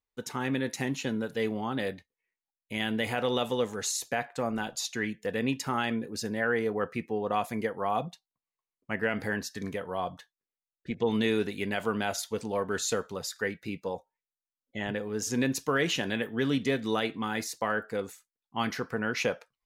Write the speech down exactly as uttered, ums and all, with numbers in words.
the time and attention that they wanted. And they had a level of respect on that street that anytime it was an area where people would often get robbed, my grandparents didn't get robbed. People knew that you never mess with Lorber's Surplus, great people. And it was an inspiration. And it really did light my spark of entrepreneurship.